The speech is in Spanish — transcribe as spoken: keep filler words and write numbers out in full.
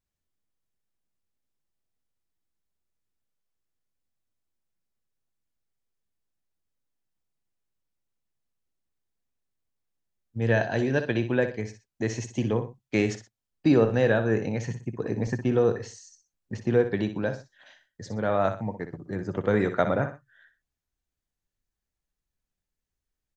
Mira, hay una película que es de ese estilo, que es pionera de- en ese tipo, en ese estilo, es- estilo de películas, que son grabadas como que tu- desde tu propia videocámara.